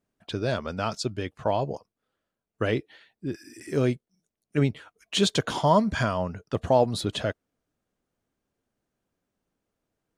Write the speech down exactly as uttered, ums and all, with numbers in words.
to them. And that's a big problem, right? Like, I mean, just to compound the problems with tech